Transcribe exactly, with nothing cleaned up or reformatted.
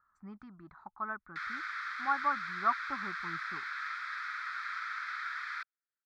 ৰাজনীতিবিদসকলৰ প্ৰতি মই বৰ বিৰক্ত হৈ পৰিছোঁ।